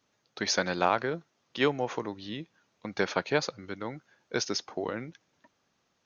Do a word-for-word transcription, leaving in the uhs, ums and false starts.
Durch seine Lage, Geomorphologie und der Verkehrsanbindung ist es Polen